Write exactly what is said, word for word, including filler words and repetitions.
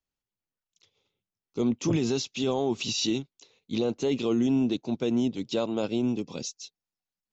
Comme tous les aspirants officiers, il intègre l'une des compagnies de garde marine de Brest.